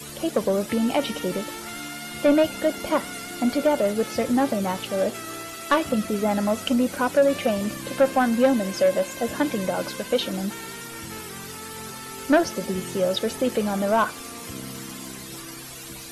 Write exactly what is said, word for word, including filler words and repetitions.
capable of being educated. They make good pets, and together with certain other naturalists, I think these animals can be properly trained to perform yeoman service as hunting dogs for fishermen. Most of these seals were sleeping on the rocks.